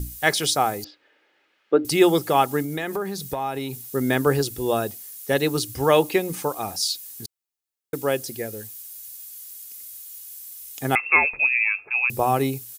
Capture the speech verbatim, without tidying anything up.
exercise, but deal with God. Remember his body, remember his blood, that it was broken for us. And so we eat the bread together. And I body